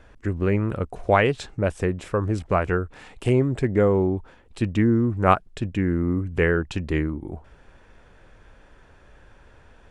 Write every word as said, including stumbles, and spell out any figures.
Dribbling a quiet message from his bladder, came to go, to do, not to do, there to do.